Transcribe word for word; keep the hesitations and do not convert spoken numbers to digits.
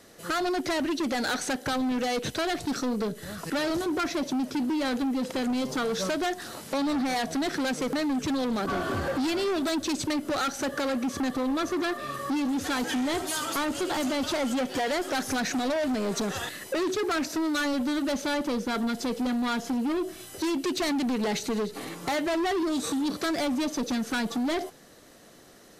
Hamını təbrik edən ağsaqqalın ürəyi tutaraq yıxıldı. Rayonun baş həkimi tibbi yardım göstərməyə çalışsa da onun həyatını xilas etmək mümkün olmadı. Yeni yoldan keçmək bu ağsaqqala qismət olmasa da yerli sakinlər artıq əvvəlki əziyyətlərə qatlaşmalı olmayacaq. Ölkə başçısının ayırdığı vəsait hesabına çəkilən müasir yol yeddi kəndi birləşdirir. Əvvəllər yolsuzluqdan əziyyət çəkən sakinlər